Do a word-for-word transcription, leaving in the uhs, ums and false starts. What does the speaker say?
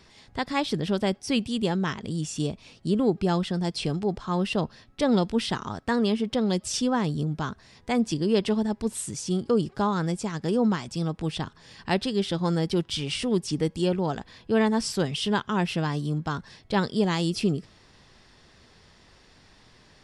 他开始的时候在最低点买了一些，一路飙升，他全部抛售，挣了不少，当年是挣了七万英镑。但几个月之后他不死心，又以高昂的价格又买进了不少，而这个时候呢就指数级的跌落了，又让他损失了二十万英镑。这样一来一去，你